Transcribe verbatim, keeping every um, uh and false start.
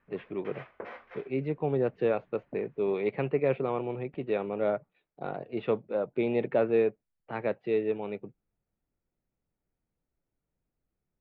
যে শুরু করা। তো এই যে কমে যাচ্ছে আস্তে আস্তে, তো এখান থেকে আসলে আমার মনে হয় কি যে আমরা আহ, এইসব পেইনের কাজে থাকার চেয়ে যে মনে